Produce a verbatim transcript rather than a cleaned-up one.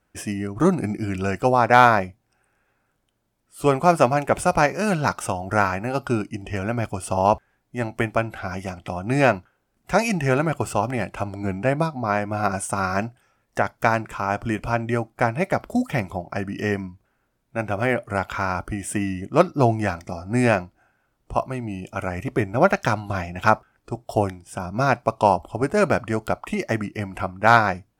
พี ซี รุ่นอื่นๆเลยก็ว่าได้ส่วนความสัมพันธ์กับซัพพลายเออร์หลักสองรายนั่นก็คือ Intel และ Microsoft ยังเป็นปัญหาอย่างต่อเนื่องทั้ง Intel และ Microsoft เนี่ยทำเงินได้มากมายมหาศาลจากการขายผลิตภัณฑ์เดียวกันให้กับคู่แข่งของ ไอ บี เอ็ม นั่นทำให้ราคา พี ซี ลดลงอย่างต่อเนื่องเพราะไม่มีอะไรที่เป็นนวัตกรรมใหม่นะครับทุกคนสามารถประกอบคอมพิวเตอร์แบบเดียวกับที่ ไอ บี เอ็ม ทำได้